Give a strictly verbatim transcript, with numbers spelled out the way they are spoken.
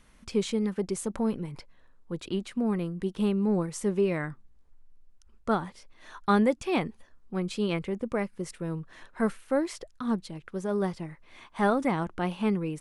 repetition of a disappointment, which each morning became more severe. But on the tenth, when she entered the breakfast room, her first object was a letter held out by Henry's